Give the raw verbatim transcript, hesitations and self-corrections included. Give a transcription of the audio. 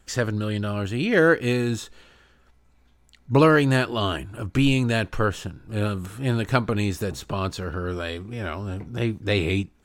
seven million dollars a year is blurring that line of being that person. Of in the companies that sponsor her, they you know they they hate